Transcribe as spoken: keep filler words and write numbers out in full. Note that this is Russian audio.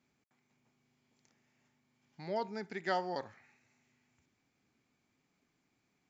модный приговор